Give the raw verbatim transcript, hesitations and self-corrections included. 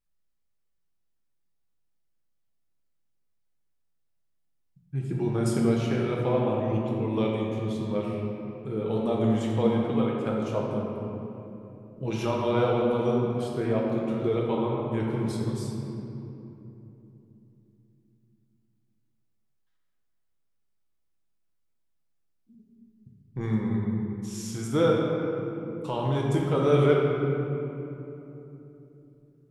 Peki bu mesela şeyler falan var. YouTuber'lar, influencer'lar. Ee, onlar da müzik falan yapıyorlar ya kendi çaplarında. O janraya onların işte yaptığı türlere falan yakın mısınız? Hmm. Sizde tahmin ettiğim kadar rap